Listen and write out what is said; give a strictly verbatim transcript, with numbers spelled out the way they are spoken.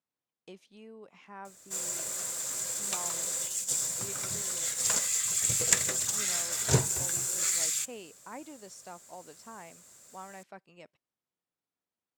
if you have the knowledge, the experience, you know, you always think like, hey, I do this stuff all the time. Why don't I fucking get paid?